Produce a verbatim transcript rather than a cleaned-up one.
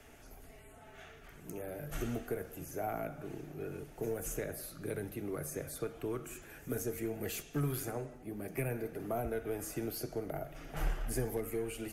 é, democratizado, é, com acesso, garantindo o acesso a todos, mas havia uma explosão e uma grande demanda do ensino secundário. Desenvolveu os